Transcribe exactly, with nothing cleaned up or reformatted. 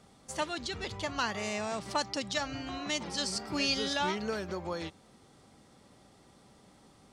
Stavo già per chiamare, ho fatto già mezzo squillo. Mezzo squillo e dopo hai...